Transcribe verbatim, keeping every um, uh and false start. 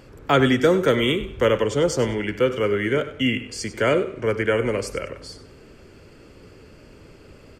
Habilitar un camí per a persones amb mobilitat reduïda i, si cal, retirar-ne les terres.